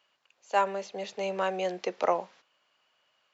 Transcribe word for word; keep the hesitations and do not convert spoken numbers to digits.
самые смешные моменты про